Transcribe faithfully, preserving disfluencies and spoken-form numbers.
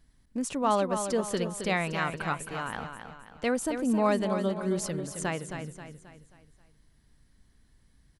Mister Waller was still sitting staring out across the aisle. There was something more than a little gruesome in the sight of him.